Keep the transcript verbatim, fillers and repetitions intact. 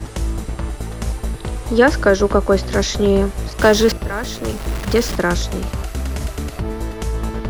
Я скажу, какой страшнее. Скажи страшный, где страшный.